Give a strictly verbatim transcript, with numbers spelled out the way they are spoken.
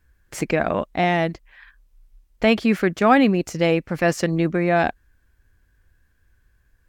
ago. And thank you for joining me today, Professor Nubia.